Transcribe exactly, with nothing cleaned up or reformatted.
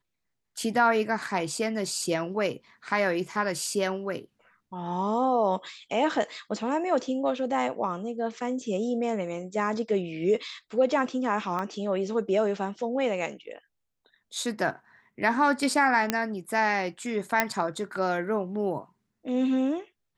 提到一个海鲜的咸味，还有一它的鲜味。哦，哎，很，我从来没有听过说在往那个番茄意面里面加这个鱼，不过这样听起来好像挺有意思，会别有一番风味的感觉。是的，然后接下来呢，你再去翻炒这个肉末，嗯哼，